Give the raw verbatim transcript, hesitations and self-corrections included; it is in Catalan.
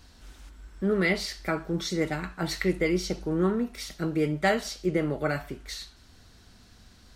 Només cal considerar els criteris econòmics, ambientals i demogràfics.